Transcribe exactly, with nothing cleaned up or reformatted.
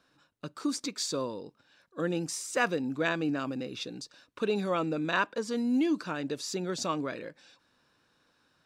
Acoustic Soul, earning seven Grammy nominations, putting her on the map as a new kind of singer-songwriter.